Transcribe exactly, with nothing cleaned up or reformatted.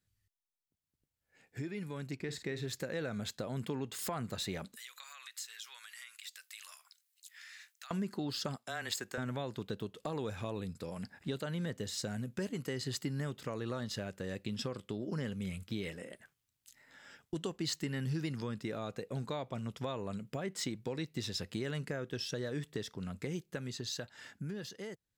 Hyvinvointikeskeisestä elämästä on tullut fantasia, joka hallitsee Suomen henkistä tilaa. Tammikuussa äänestetään valtuutetut aluehallintoon, jota nimetessään perinteisesti neutraali lainsäätäjäkin sortuu unelmien kieleen. Utopistinen hyvinvointiaate on kaapannut vallan paitsi poliittisessa kielenkäytössä ja yhteiskunnan kehittämisessä, myös eettisessä.